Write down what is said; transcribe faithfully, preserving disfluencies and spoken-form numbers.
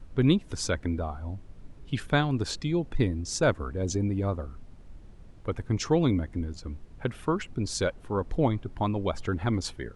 Beneath the second dial, he found the steel pin severed as in the other, but the controlling mechanism had first been set for a point upon the western hemisphere.